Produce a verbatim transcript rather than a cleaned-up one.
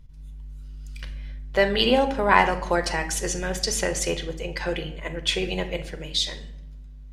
The medial parietal cortex is most associated with encoding and retrieving of information.